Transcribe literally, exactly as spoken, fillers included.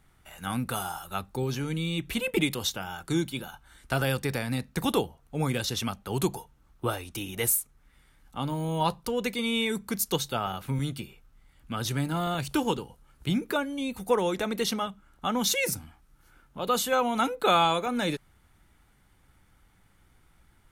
なんか学校中にピリピリとした空気が漂ってたよねってことを思い出してしまった男、ワイティ です。あの圧倒的に鬱屈とした雰囲気、真面目な人ほど敏感に心を痛めてしまうあのシーズン、私はもうなんかわかんないです。